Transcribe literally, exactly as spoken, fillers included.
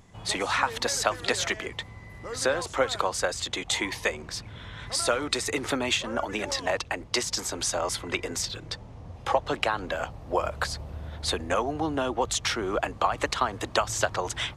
so you'll have to self-distribute. SIR's protocol says to do two things. Sow disinformation on the internet and distance themselves from the incident. Propaganda works, so no one will know what's true, and by the time the dust settles,